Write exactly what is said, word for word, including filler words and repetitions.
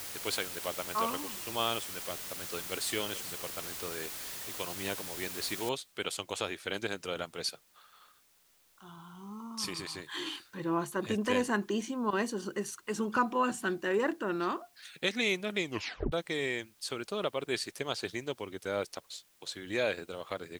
Después hay un departamento oh. de recursos humanos, un departamento de inversiones, un departamento de economía, como bien decís vos, pero son cosas diferentes dentro de la empresa. Ah, sí, sí, sí. Pero bastante este, interesantísimo eso, es, es, es un campo bastante abierto, ¿no? Es lindo, es lindo. La verdad que sobre todo la parte de sistemas es lindo porque te da estas posibilidades de trabajar desde